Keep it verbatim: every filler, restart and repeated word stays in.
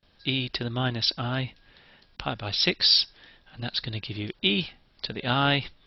e to the minus I pi by six, and that's going to give you e to the I